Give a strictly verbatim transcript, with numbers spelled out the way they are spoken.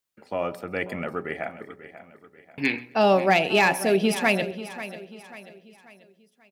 Claude, so they can never be happy. Mhm. Oh, right, yeah, so he's trying to